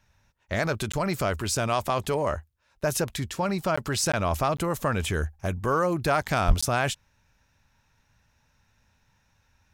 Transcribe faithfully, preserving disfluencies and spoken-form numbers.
And up to twenty-five percent off outdoor. That's up to twenty-five percent off outdoor furniture at burrow dot com slash